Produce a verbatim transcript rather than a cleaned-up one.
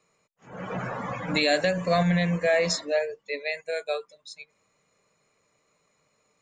The other prominent guys were Devendra Gautam Singh.